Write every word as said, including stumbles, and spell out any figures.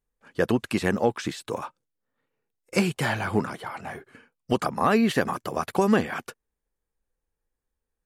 ja tutki sen oksistoa. Ei täällä hunajaa näy, mutta maisemat ovat komeat.